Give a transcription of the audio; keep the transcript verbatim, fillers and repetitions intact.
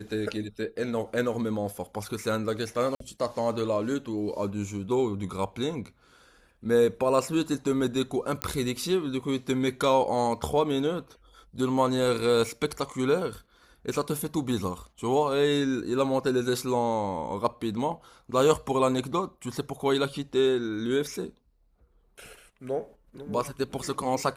était, qu'il était éno- énormément fort parce que c'est un Dagestanais, donc tu t'attends à de la lutte ou à du judo ou du grappling. Mais par la suite, il te met des coups imprédictibles, du coup, il te met K O en trois minutes d'une manière euh, spectaculaire et ça te fait tout bizarre, tu vois. Et il, il a monté les échelons rapidement. D'ailleurs, pour l'anecdote, tu sais pourquoi il a quitté l'U F C? Non, non, Bah, non. c'était pour se consacrer